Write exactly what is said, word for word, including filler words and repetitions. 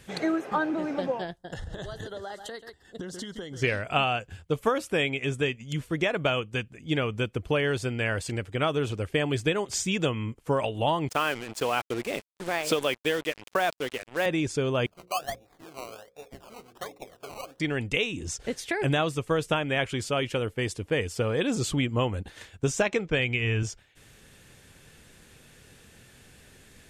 It was unbelievable. Was it electric? There's two things here. Uh, the first thing is that you forget about that, you know, that the players and their significant others or their families, they don't see them for a long time until after the game. Right. So, like, they're getting prepped, they're getting ready. So, like, seen her in days. It's true. And that was the first time they actually saw each other face to face. So it is a sweet moment. The second thing is,